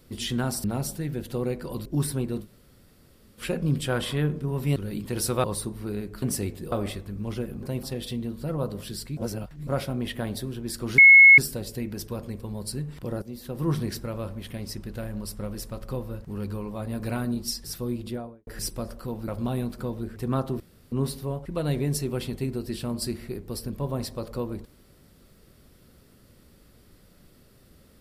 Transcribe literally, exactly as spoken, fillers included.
trzynastej we wtorek od ósmej do... W przednim czasie było wiele, które interesowało osób więcej, bały się tym. Może ta informacja jeszcze nie dotarła do wszystkich. Zapraszam mieszkańców, żeby skorzystać z tej bezpłatnej pomocy. Poradnictwa w różnych sprawach. Mieszkańcy pytają o sprawy spadkowe, uregulowania granic swoich działek spadkowych, praw majątkowych, tematów mnóstwo. Chyba najwięcej właśnie tych dotyczących postępowań spadkowych.